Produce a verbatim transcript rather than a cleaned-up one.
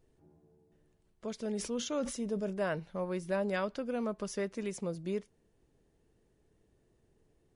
Poštovani slušalci, dobar dan. Ovo izdanje Autograma posvetili smo zbirci